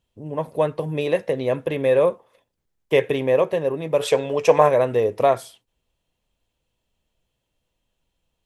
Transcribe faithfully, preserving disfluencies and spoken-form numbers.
unos cuantos miles, tenían primero que primero tener una inversión mucho más grande detrás.